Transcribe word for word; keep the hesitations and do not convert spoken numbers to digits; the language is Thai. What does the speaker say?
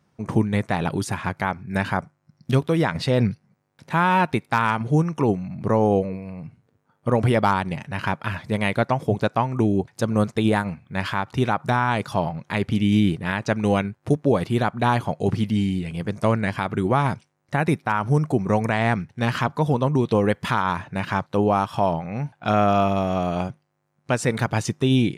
ลงทุนในแต่ละอุตสาหกรรมนะครับยกตัวอย่างเช่นถ้าติดตามหุ้นกลุ่มโรงโรงพยาบาลเนี่ยนะครับอ่ะยังไงก็ต้องคงจะต้องดูจำนวนเตียงนะครับที่รับได้ของ ไอ พี ดี นะจำนวนผู้ป่วยที่รับได้ของ โอ พี ดี อย่างเงี้ยเป็นต้นนะครับหรือว่าถ้าติดตามหุ้นกลุ่มโรงแรมนะครับก็คงต้องดูตัว RevPAR นะครับตัวของเอ่อเปอร์เซ็นต์ capacity